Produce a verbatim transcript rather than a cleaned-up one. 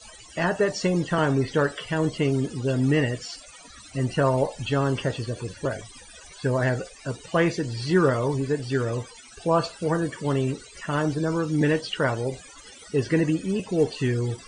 At that same time, we start counting the minutes until John catches up with Fred. So I have a place at zero, he's at zero, plus four hundred twenty times the number of minutes traveled is going to be equal to